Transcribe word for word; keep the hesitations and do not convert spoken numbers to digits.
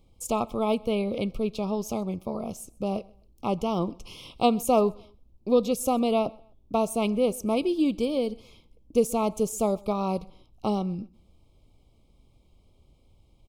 stop right there and preach a whole sermon for us, but I don't. Um, so we'll just sum it up by saying this. Maybe you did decide to serve God um,